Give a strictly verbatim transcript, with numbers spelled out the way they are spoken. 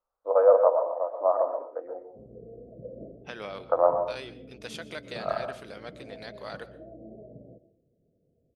صغيرة طبعا، اسمها رمل الفيوم. حلو قوي. تمام. طيب انت شكلك يعني عارف الاماكن هناك وعارف